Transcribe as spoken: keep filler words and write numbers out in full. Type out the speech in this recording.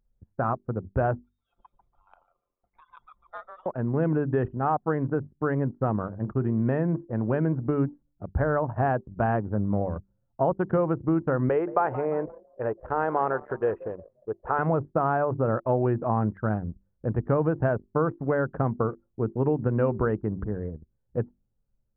Stop for the best and limited edition offerings this spring and summer, including men's and women's boots, apparel, hats, bags, and more. Altacova's boots are made by hand in a time-honored tradition with timeless styles that are always on trend. And Tecovas has first wear comfort with little to no break-in period. It's